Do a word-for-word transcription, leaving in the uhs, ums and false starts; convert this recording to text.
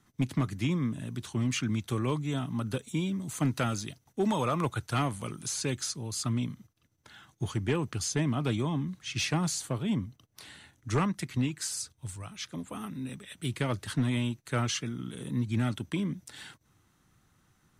מתמקדים בתחומים של מיתולוגיה, מדעים ופנטזיה. הוא מעולם לא כתב על סקס או סמים. הוא חיבר ופרסם עד היום שישה ספרים. Drum Techniques of Rush, כמובן, בעיקר על טכניקה של נגינה על תופים.